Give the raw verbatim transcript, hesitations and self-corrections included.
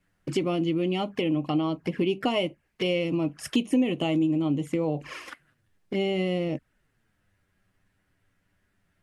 一番自分に合ってるのかなって振り返って、まあ、突き詰めるタイミングなんですよ。で